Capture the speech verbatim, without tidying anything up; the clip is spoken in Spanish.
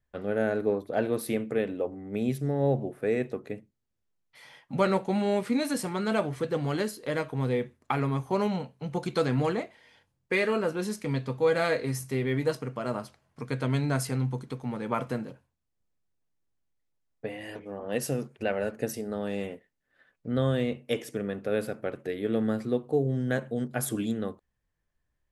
¿No era algo, algo siempre lo mismo, buffet o qué? Bueno, como fines de semana era buffet de moles, era como de a lo mejor un, un poquito de mole, pero las veces que me tocó era este bebidas preparadas, porque también hacían un poquito como de bartender. Perro, eso la verdad casi no he, no he experimentado esa parte. Yo lo más loco, una, un azulino.